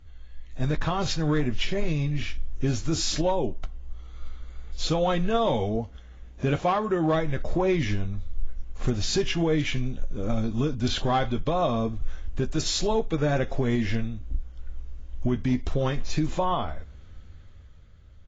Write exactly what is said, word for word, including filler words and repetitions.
And the constant rate of change is the slope. So I know that if I were to write an equation for the situation uh, described above, that the slope of that equation would be zero point two five.